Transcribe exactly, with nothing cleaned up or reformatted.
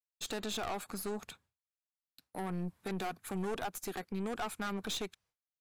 städtische aufgesucht und bin dort vom Notarzt direkt in die Notaufnahme geschickt